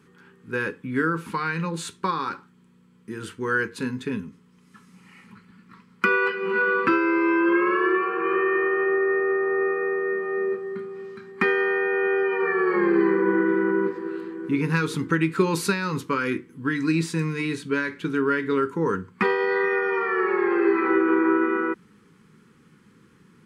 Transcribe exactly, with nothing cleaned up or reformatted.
that your final spot is where it's in tune. You can have some pretty cool sounds by releasing these back to the regular chord.